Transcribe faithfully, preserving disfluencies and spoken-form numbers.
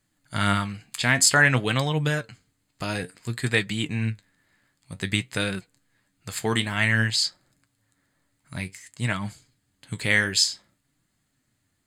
Um, Giants starting to win a little bit, but look who they've beaten. What they beat the the 49ers. Like, you know, who cares?